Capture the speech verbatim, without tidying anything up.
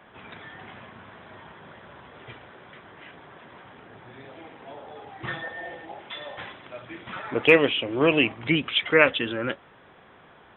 But there were some really deep scratches in it.